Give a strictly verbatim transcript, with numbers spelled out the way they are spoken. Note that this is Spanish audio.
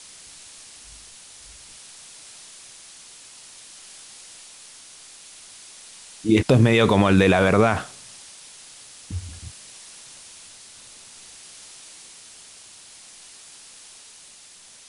Y esto es medio como el de la verdad.